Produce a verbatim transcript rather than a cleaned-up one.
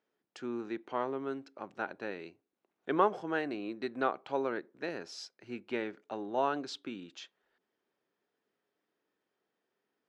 to the parliament of that day. Imam Khomeini did not tolerate this. He gave a long speech